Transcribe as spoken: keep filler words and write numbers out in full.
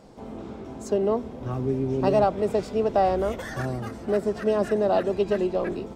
सुनो, हाँ अगर आपने सच नहीं बताया ना, हाँ। मैं सच में यहाँ से नाराज होके चली जाऊंगी।